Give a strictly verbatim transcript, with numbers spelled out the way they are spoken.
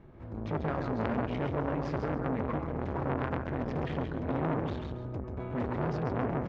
two thousand nine Chevrolet Suburban equipped with automatic transmission could be yours. With classic